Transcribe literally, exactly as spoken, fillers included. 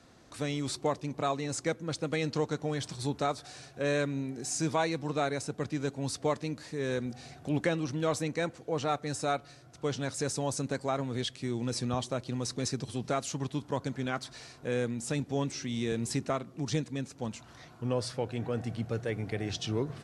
Que vem o Sporting para a Allianz Cup, mas também em troca com este resultado. Um, se vai abordar essa partida com o Sporting, um, colocando os melhores em campo, ou já a pensar depois na recepção ao Santa Clara, uma vez que o Nacional está aqui numa sequência de resultados, sobretudo para o campeonato, um, sem pontos e uh, necessitar urgentemente de pontos? O nosso foco enquanto equipa técnica era este jogo.